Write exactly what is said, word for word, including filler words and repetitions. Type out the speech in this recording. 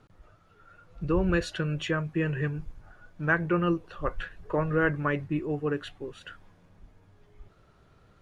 Though Meston championed him, MacDonald thought Conrad might be overexposed.